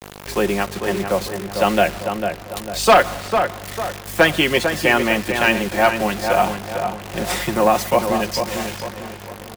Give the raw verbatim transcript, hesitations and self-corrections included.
leading up to Pentecost Sunday. Sunday. Sunday. So, so, so, thank you, Mister Soundman, for changing PowerPoints uh, in the last five minutes.